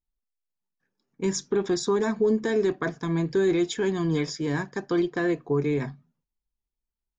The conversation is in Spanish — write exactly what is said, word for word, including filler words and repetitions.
Es profesora adjunta del departamento de Derecho de la Universidad Católica de Corea.